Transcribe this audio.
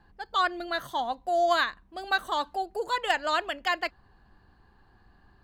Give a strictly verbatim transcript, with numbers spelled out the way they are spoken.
แล้วตอนมึงมาขอกูอ่ะมึงมาขอกูกูก็เดือดร้อนเหมือนกันแต่